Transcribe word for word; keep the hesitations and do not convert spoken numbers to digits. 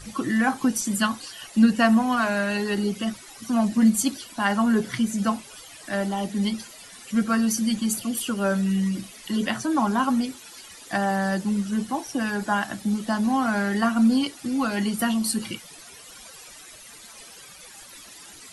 leur quotidien, notamment euh, les personnes en politique, par exemple le président euh, de la République. Je me pose aussi des questions sur euh, les personnes dans l'armée. Euh, donc je pense euh, par, notamment euh, l'armée ou euh, les agents secrets.